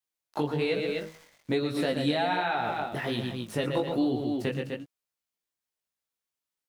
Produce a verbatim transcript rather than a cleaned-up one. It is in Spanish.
coger, me gustaría ay, ser Goku, ser